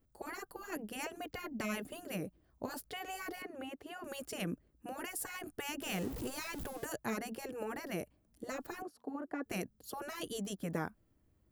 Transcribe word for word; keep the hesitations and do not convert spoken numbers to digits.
ᱠᱚᱲᱟ ᱠᱚᱣᱟᱜ ᱜᱮᱞ ᱢᱤᱴᱟᱨ ᱰᱟᱭᱵᱷᱤᱝ ᱨᱮ ᱚᱥᱴᱨᱮᱞᱤᱭᱟ ᱨᱮᱱ ᱢᱮᱛᱷᱤᱭᱩ ᱢᱤᱪᱮᱢ ᱢᱚᱬᱮ ᱥᱟᱭ ᱯᱮ ᱜᱮᱞ ᱮᱭᱟᱭ ᱴᱩᱰᱟᱹᱜ ᱟᱨᱮ ᱜᱮᱞ ᱢᱚᱬᱮ ᱨᱮ ᱞᱟᱯᱷᱟᱝ ᱥᱠᱳᱨ ᱠᱟᱛᱮᱫ ᱥᱚᱱᱟᱭ ᱤᱫᱤ ᱠᱮᱫᱟ ᱾